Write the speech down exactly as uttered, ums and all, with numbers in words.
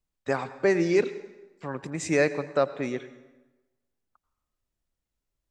Te va a pedir, pero no tienes idea de cuánto te va a pedir.